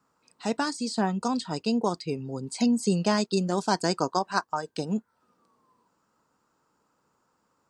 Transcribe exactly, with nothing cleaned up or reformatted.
喺巴士上剛才經過屯門青善街見到發仔哥哥拍外景